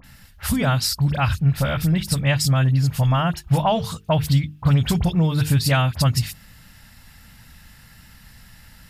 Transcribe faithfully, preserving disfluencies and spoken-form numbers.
Frühjahrsgutachten veröffentlicht, zum ersten Mal in diesem Format, wo auch auf die Konjunkturprognose fürs Jahr zwanzig